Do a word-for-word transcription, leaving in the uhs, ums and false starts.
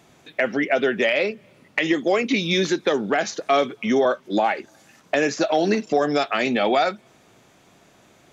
every other day, and you're going to use it the rest of your life. And it's the only formula I know of